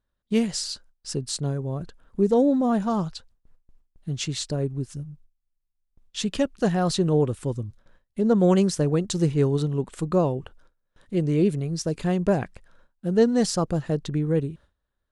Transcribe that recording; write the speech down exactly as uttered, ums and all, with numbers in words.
"Yes," said Snow White, "with all my heart." And she stayed with them. She kept the house in order for them. In the mornings they went to the hills and looked for gold. In the evenings they came back, and then their supper had to be ready.